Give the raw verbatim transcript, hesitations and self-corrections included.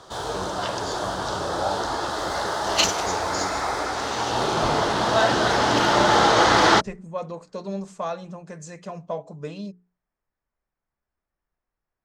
Tempo voador que todo mundo fala, então quer dizer que é um palco bem